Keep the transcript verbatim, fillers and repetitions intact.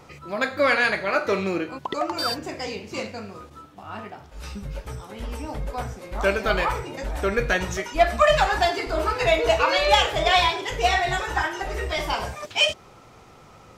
உனக்கு வேணா எனக்கு வேணா தொண்ணூறு தொண்ணூறு வந்து கை அடிச்சு தொண்ணூறு பாருடா அமைதியா உட்கார் சரியா தொண்ணூத்தொன்று தொண்ணூத்தஞ்சு எப்படி தொண்ணூத்தஞ்சு தொண்ணூத்தி ரெண்டு அமைதியா சரியா என்கிட்ட தேவையில்லாம தண்டத்துக்கு பேசாத